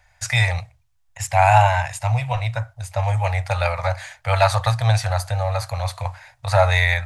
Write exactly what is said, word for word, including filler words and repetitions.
Es que está, está muy bonita, está muy bonita, la verdad. Pero las otras que mencionaste no las conozco. O sea, de,